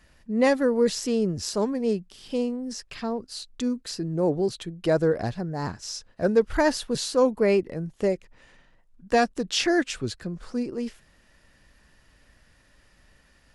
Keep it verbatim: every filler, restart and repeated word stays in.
Never were seen so many kings, counts, dukes, and nobles together at a mass, and the press was so great and thick that the church was completely